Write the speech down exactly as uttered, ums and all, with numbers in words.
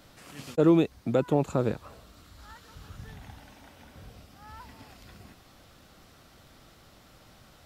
Salomé, bateau en travers.